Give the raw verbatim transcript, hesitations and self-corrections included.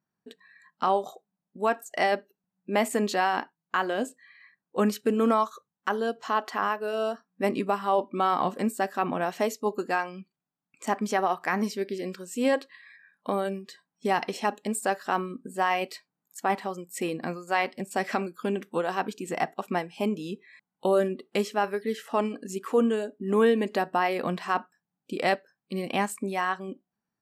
auch WhatsApp, Messenger, alles. Und ich bin nur noch alle paar Tage, wenn überhaupt, mal auf Instagram oder Facebook gegangen. Das hat mich aber auch gar nicht wirklich interessiert. Und ja, ich habe Instagram seit zweitausendzehn, also seit Instagram gegründet wurde, habe ich diese App auf meinem Handy. Und ich war wirklich von Sekunde null mit dabei und habe die App in den ersten Jahren